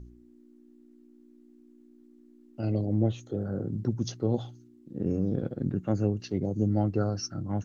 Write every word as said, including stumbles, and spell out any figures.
Alors moi, je fais euh, beaucoup de sport et euh, de temps à autre, je regarde des mangas. Je suis un grand